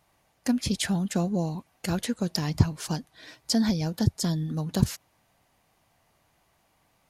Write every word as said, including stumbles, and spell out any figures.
今次闖咗禍，搞出個大頭佛，真係有得震冇得